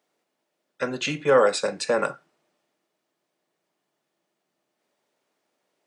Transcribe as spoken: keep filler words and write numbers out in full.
And the G P R S antenna.